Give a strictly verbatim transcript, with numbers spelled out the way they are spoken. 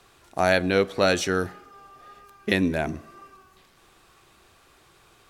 I have no pleasure in them.